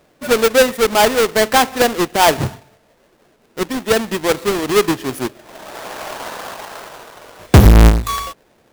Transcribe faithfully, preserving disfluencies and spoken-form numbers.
Se lever, il se marie au vingt-quatrième étage. Et puis ils viennent divorcer au rez-de-chaussée.